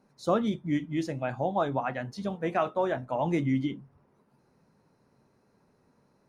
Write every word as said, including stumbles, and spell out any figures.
所以粵語成為可愛華人之中比較多人講嘅語言